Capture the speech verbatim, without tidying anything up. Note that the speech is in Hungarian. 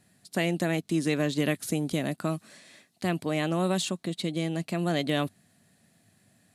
Szerintem egy tíz éves gyerek szintjének a tempóján olvasok, úgyhogy én nekem van egy olyan